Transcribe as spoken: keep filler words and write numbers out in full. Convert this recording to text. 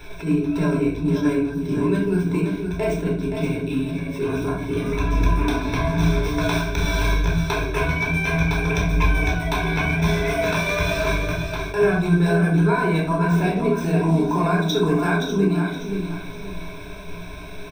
teorije knjižne i umetnosti, estetike i filozofije. Radio Beograd dva je ove sedmice u Kolarčevoj takžbini